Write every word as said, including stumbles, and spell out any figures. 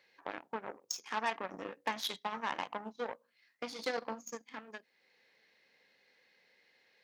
或者其他外国人的办事方法来工作，但是这个公司他们的